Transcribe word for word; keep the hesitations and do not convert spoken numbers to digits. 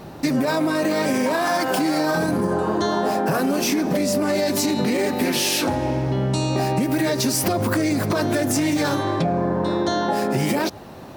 Тебя моря и океан, а ночью письма я тебе пишу и прячу стопкой их под одеял.